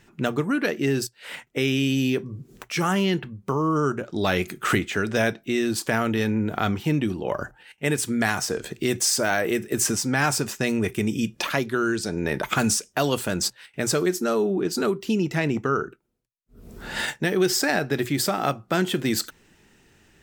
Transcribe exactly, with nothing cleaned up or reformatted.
Now, Garuda is a giant bird-like creature that is found in um, Hindu lore, and it's massive. It's uh, it, it's this massive thing that can eat tigers and it hunts elephants, and so it's no it's no teeny tiny bird. Now, it was said that if you saw a bunch of these